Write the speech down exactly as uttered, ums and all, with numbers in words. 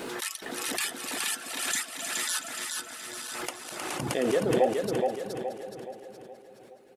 And the other, and the other, and the other.